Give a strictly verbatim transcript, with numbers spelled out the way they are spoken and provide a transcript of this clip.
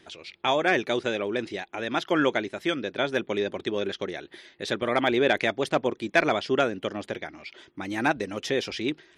Ahora el cauce de la Aulencia, además con localización detrás del Polideportivo del Escorial. Es el programa Libera, que apuesta por quitar la basura de entornos cercanos. Mañana, de noche, eso sí,